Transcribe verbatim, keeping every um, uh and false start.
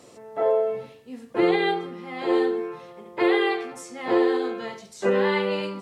You've been through hell, and I can tell, but you're trying